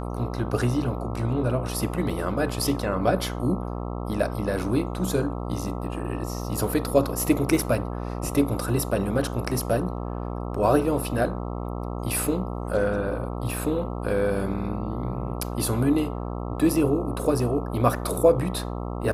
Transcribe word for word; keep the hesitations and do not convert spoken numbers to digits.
contre le Brésil en Coupe du Monde, alors je sais plus, mais il y a un match, je sais qu'il y a un match où il a, il a joué tout seul. Ils, ils ont fait trois trois. C'était contre l'Espagne. C'était contre l'Espagne, le match contre l'Espagne. Pour arriver en finale, ils font, euh, ils font, euh, ils sont menés deux zéro ou trois zéro. Ils marquent trois buts.